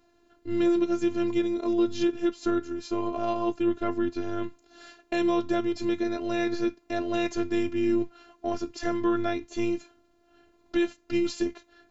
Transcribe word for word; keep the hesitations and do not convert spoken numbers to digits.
mainly because of him getting a legit hip surgery, so a healthy recovery to him. M L W to make an Atlanta, Atlanta debut on September nineteenth. Biff Busick